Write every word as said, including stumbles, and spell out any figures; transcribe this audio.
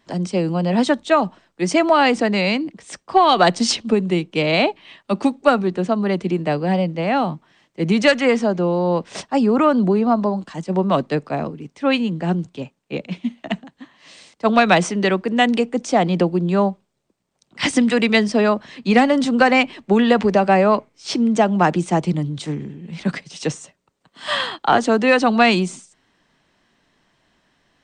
단체 응원을 하셨죠? 그리고 세모아에서는 스코어 맞추신 분들께 국밥을 또 선물해 드린다고 하는데요. 뉴저지에서도 아, 요런 모임 한번 가져보면 어떨까요? 우리 트로이님과 함께. 예. 정말 말씀대로 끝난 게 끝이 아니더군요. 가슴 졸이면서요. 일하는 중간에 몰래 보다가요. 심장마비사 되는 줄 이렇게 해주셨어요. 아 저도요 정말 이